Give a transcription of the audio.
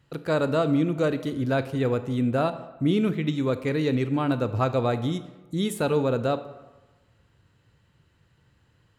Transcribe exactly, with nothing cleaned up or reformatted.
ಸರ್ಕಾರದ ಮೀನುಗಾರಿಕೆ ಇಲಾಖೆಯ ವತಿಯಿಂದ ಮೀನು ಹಿಡಿಯುವ ಕೆರೆಯ ನಿರ್ಮಾಣದ ಭಾಗವಾಗಿ ಈ ಸರೋವರದ